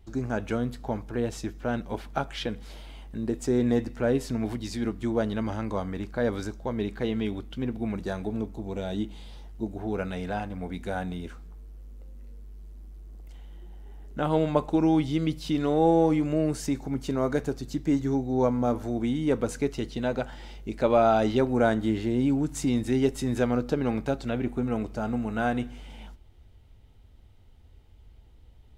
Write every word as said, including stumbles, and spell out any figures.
nka Joint Comprehensive Plan of Action. Ndetse Ned Price n'umuvugizi w'ibiro by'ububanyi n'amahanga wa Amerika yavuze ko Amerika yemeye ubutumire bw'umuryango umwe bw'uburayi bwo guhura na Iran mu biganiro. Naho mu makuru y'imikino uyu munsi ku mukino wa gatatu ikipe y'igihugu Amavubi ya basket yakinaga ikaba yagurangije iwutsinze yatsinze amanota mirongo itatu n'abiri kuri mirongo itanu n'umunani